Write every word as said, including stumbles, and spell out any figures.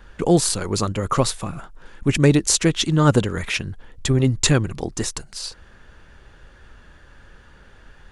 also was under a crossfire, which made it stretch in either direction to an interminable distance.